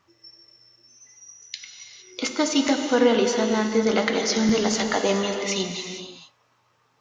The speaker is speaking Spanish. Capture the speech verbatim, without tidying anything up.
Esta cita fue realizada antes de la creación de las academias de cine.